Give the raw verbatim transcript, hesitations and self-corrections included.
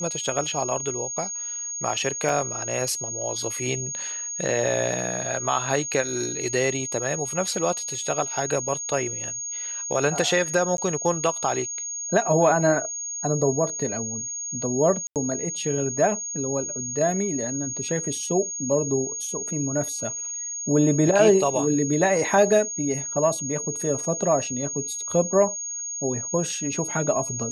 ما تشتغلش على أرض الواقع مع شركة، مع ناس، مع موظفين، آه، مع هيكل إداري تمام، وفي نفس الوقت تشتغل حاجة بارت تايم يعني؟ ولا أنت آه، شايف ده ممكن يكون ضغط عليك؟ لا، هو انا انا دورت الاول، دورت وما لقيتش غير ده اللي هو اللي قدامي، لان انت شايف السوق، برضو السوق فيه منافسة، واللي أكيد بيلاقي طبعا. واللي بيلاقي حاجة بي خلاص بياخد فيها فترة عشان ياخد خبرة ويخش يشوف حاجة افضل.